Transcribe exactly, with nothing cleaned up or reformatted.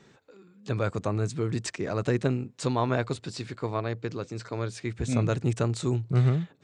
nebo jako tanec byl vždycky, ale tady ten, co máme jako specifikovaný pět latinskoamerických, pět hmm. standardních tanců, mm-hmm.